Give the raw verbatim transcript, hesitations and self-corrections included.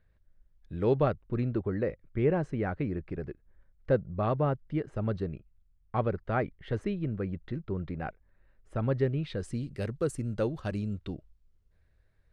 லோபாத் புரிந்துகொள்ள பேராசையாக இருக்கிறது. தத் பாபாத்ய ஸமஜனி அவர் தாய் ஷசீயின் வயிற்றில் தோன்றினார். ஸமஜனி ஷசீ கர்ப்பசிந்தௌ ஹரீந்து.